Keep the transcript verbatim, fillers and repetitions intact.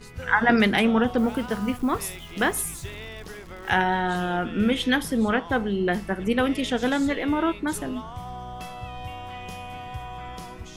اعلى من اي مرتب ممكن تاخديه في مصر، بس آه مش نفس المرتب اللي هتاخديه لو انتي شغاله من الامارات مثلا.